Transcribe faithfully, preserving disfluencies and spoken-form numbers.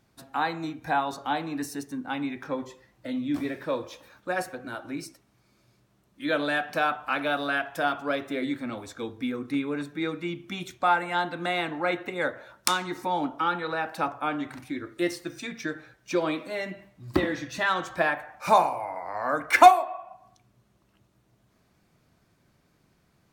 I need pals, I need assistant, I need a coach, and you get a coach. Last but not least, you got a laptop, I got a laptop right there. You can always go B O D. What is B O D? Beachbody on demand, right there, on your phone, on your laptop, on your computer. It's the future. Join in. There's your challenge pack. Hardcore!